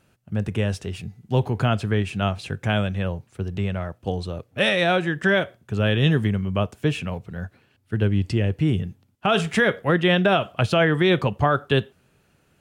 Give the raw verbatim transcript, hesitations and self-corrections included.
I'm at the gas station. Local conservation officer, Kylan Hill, for the D N R, pulls up. Hey, how's your trip? Because I had interviewed him about the fishing opener for W T I P. And how's your trip? Where'd you end up? I saw your vehicle parked at